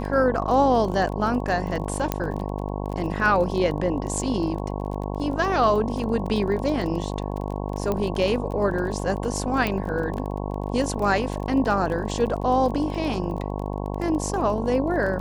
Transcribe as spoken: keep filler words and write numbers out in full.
heard all that Lanka had suffered, and how he had been deceived, he vowed he would be revenged. So he gave orders that the swineherd, his wife and daughter should all be hanged, and so they were.